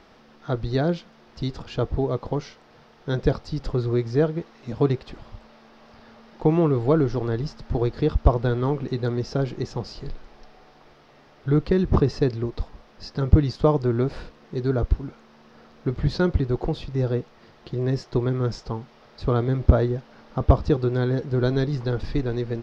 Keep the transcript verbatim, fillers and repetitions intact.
Habillage, titre, chapeau, accroche, intertitres ou exergues et relecture. Comment le voit le journaliste pour écrire par d'un angle et d'un message essentiel? Lequel précède l'autre? C'est un peu l'histoire de l'œuf et de la poule. Le plus simple est de considérer qu'ils naissent au même instant, sur la même paille, à partir de l'analyse d'un fait, d'un événement.